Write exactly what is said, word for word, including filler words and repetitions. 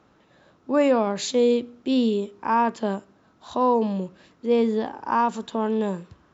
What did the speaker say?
Will she be at home this afternoon?